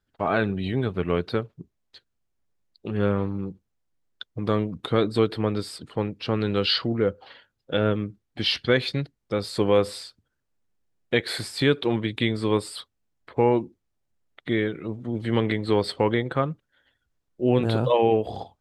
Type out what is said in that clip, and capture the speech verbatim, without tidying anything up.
vor allem jüngere Leute. Ähm, und dann kö- sollte man das von schon in der Schule ähm, besprechen, dass sowas existiert und wie gegen sowas vorge wie man gegen sowas vorgehen kann. Und Ja. auch